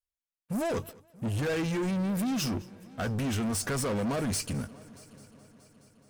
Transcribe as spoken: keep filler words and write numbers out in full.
«Вот, я ее и не вижу», — обиженно сказала Марыськина.